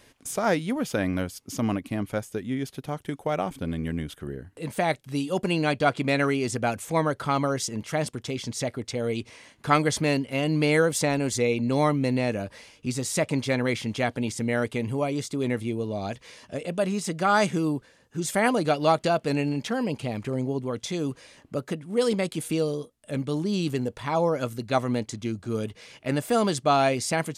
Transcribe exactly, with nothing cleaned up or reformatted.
Cy, you were saying there's someone at CamFest that you used to talk to quite often in your news career. In fact, the opening night documentary is about former Commerce and Transportation Secretary, Congressman and Mayor of San Jose, Norm Mineta. He's a second-generation Japanese-American who I used to interview a lot. Uh, but he's a guy who whose family got locked up in an internment camp during World War Two, but could really make you feel and believe in the power of the government to do good. And the film is by San Francisco